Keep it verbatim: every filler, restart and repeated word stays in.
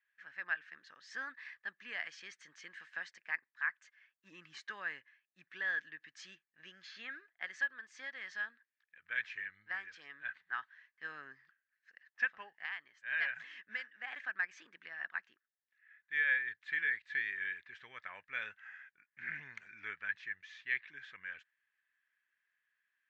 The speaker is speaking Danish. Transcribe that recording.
for femoghalvfems år siden, der bliver Agnès Tintin for første gang bragt i en historie i bladet Le Petit Vingtième. Er det sådan, man siger det, Søren? Ja, Vingtième. Vingtième. Ja. Nå, det var tæt på. Ja, næsten. Ja, ja. Ja. Men hvad er det for et magasin, det bliver bragt i? Det er et tillæg til øh, det store dagblad Le vingtième siècle, som er